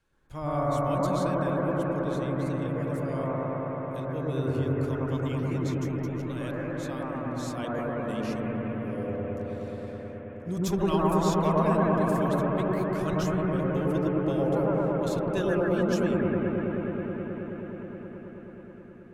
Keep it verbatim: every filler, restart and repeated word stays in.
par småinteressante albums på det seneste. Her var det fra albumet Here Come the Aliens i to tusind og atten, sangen Cybernation War. Nu to navne fra Skotland, det første Big Country med Over the Border, og så Delamitri